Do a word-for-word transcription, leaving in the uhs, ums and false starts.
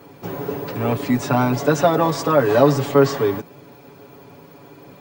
You know, a few times. That's how it all started. That was the first wave.